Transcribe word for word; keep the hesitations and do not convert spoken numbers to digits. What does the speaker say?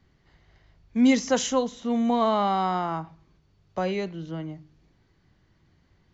мир сошел с ума поет в зоне